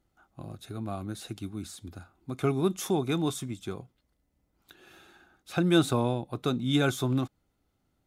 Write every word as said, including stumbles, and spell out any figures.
어, 제가 마음에 새기고 있습니다. 뭐 결국은 추억의 모습이죠. 살면서 어떤 이해할 수 없는